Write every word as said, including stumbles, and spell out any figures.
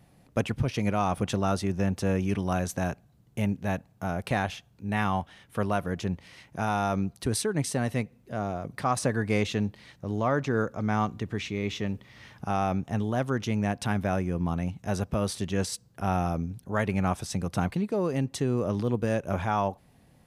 but you're pushing it off, which allows you then to utilize that in that uh, cash now for leverage. And um, to a certain extent, I think uh, cost segregation, the larger amount depreciation, um, and leveraging that time value of money as opposed to just um, writing it off a single time. Can you go into a little bit of how